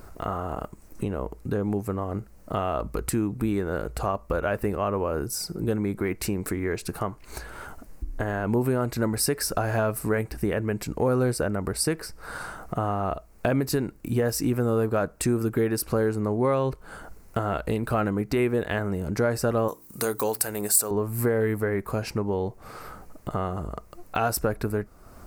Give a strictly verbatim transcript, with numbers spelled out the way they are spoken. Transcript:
uh, you know, they're moving on. Uh, but to be in the top, but I think Ottawa is going to be a great team for years to come. Uh, moving on to number six, I have ranked the Edmonton Oilers at number six. Uh, Edmonton, yes, even though they've got two of the greatest players in the world, uh, in Connor McDavid and Leon Draisaitl, their goaltending is still a very, very questionable uh, aspect of their